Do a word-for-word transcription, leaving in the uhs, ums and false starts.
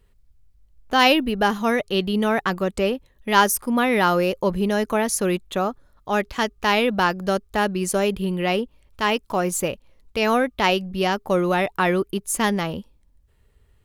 তাইৰ বিবাহৰ এদিনৰ আগতে ৰাজকুমাৰ ৰাওৱে অভিনয় কৰা চৰিত্ৰ অৰ্থাৎ তাইৰ বাগদত্তা বিজয় ধিংৰাই তাইক কয় যে তেওঁৰ তাইক বিয়া কৰোৱাৰ আৰু ইচ্ছা নাই।